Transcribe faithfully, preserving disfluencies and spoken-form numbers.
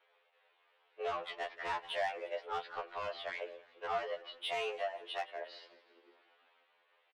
Note that capturing is not compulsory, nor is it chained and checkers.